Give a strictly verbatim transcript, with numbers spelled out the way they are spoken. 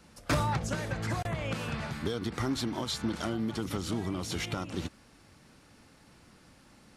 Während die Punks im Osten mit allen Mitteln versuchen, aus der staatlichen